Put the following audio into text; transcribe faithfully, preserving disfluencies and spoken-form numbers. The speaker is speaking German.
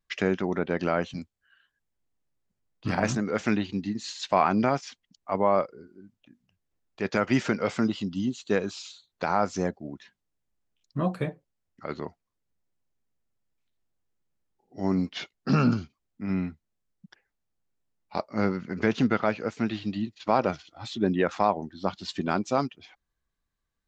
Angestellte oder dergleichen. Die mhm. heißen im öffentlichen Dienst zwar anders, aber der Tarif für den öffentlichen Dienst, der ist da sehr gut. Okay. Also. Und in welchem Bereich öffentlichen Dienst war das? Hast du denn die Erfahrung? Du sagtest Finanzamt.